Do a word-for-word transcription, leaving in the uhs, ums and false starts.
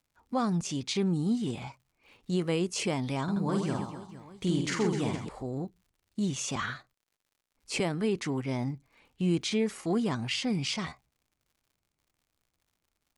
忘己之迷也，以为犬良我有，抵触眼仆，亦狭。犬为主人，与之抚养甚善。